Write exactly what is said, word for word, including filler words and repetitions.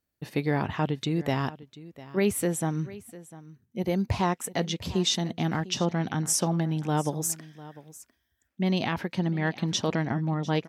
to figure out how to do that. Racism, Racism. It impacts it education impacts and our children on so many levels. So many levels. Many African American children are more likely